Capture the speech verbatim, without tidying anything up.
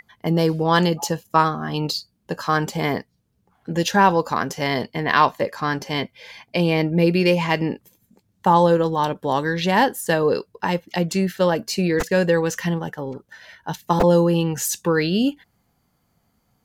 and they wanted to find the content, the travel content and the outfit content. And maybe they hadn't followed a lot of bloggers yet. So I, I do feel like two years ago, there was kind of like a, a following spree.